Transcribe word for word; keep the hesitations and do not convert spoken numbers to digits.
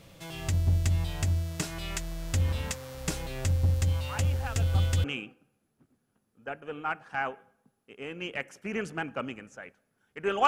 I have a company that will not have any experienced man coming inside. It will